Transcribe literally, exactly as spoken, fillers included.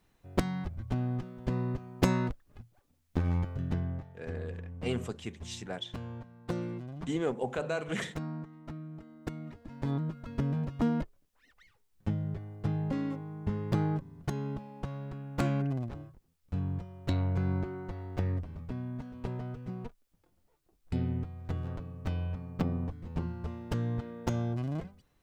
Ee, en fakir kişiler. Bilmiyorum, o kadar